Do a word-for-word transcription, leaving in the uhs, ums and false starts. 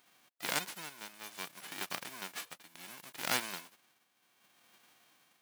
Die einzelnen Länder sollten für ihre eigenen Strategien und die eigenen